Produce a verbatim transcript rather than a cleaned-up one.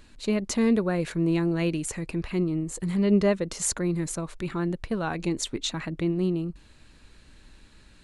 She had turned away from the young ladies, her companions, and had endeavoured to screen herself behind the pillar against which I had been leaning.